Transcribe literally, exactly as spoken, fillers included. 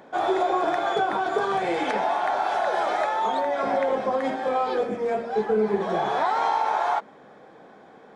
Ano yung mga pangitran na biniyak ko talaga.